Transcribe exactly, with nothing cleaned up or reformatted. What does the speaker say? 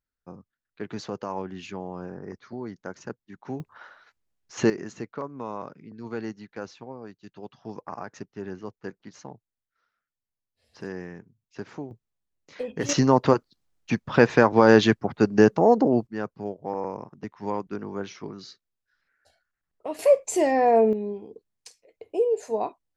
euh, quelle que soit ta religion et, et tout, ils t'acceptent. Du coup, c'est, c'est comme euh, une nouvelle éducation et tu te retrouves à accepter les autres tels qu'ils sont. C'est, c'est fou. Et Et puis, sinon, toi, tu préfères voyager pour te détendre ou bien pour euh, découvrir de nouvelles choses? en fait, euh, une fois.